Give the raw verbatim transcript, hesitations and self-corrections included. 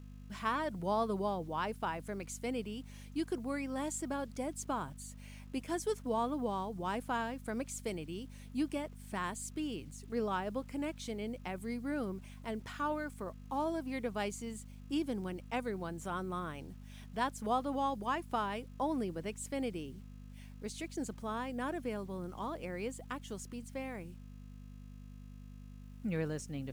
had wall-to-wall Wi-Fi from Xfinity, you could worry less about dead spots. Because with wall-to-wall Wi-Fi from Xfinity, you get fast speeds, reliable connection in every room, and power for all of your devices, even when everyone's online. That's wall-to-wall Wi-Fi only with Xfinity. Restrictions apply, not available in all areas. Actual speeds vary. You're listening to